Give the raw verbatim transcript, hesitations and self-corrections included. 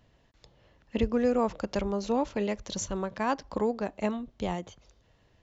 регулировка тормозов электросамокат круга эм пять